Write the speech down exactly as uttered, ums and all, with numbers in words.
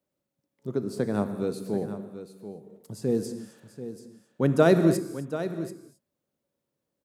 Look at the second half of verse four. Half of verse four. It says, it says, when David was, when David was,